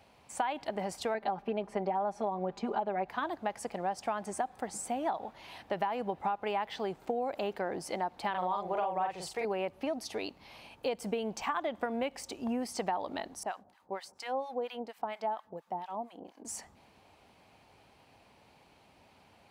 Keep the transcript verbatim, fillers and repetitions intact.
Site of the historic El Phoenix in Dallas, along with two other iconic Mexican restaurants, is up for sale. The valuable property, actually four acres in Uptown along Woodall Rogers Freeway at Field Street. It's being touted for mixed-use development, so we're still waiting to find out what that all means.